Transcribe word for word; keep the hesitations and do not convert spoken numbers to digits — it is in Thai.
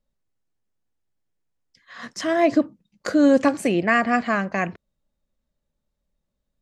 ใช่คือคือทั้งสีหน้าท่าทางการ